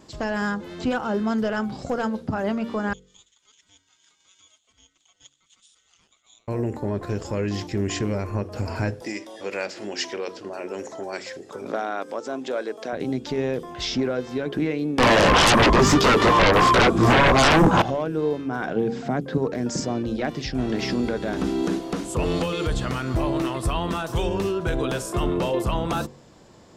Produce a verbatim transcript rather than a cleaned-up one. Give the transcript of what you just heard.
دارم توی آلمان دارم خودم رو پاره میکنم. حالا اون کمک های خارجی که میشه برها تا حدی به رفع مشکلات مردم کمک میکنه. و بازم جالبتر اینه که شیرازی ها توی این حوادثی که اتفاق افتاد واقعا حال و معرفت و انسانیتشون رو نشون دادن. سنبل به چمن با ناز آمد، گل به گلستان باز آمد.